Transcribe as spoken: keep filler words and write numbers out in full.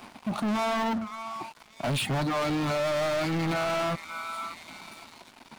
أكبر أشهد أن لا إله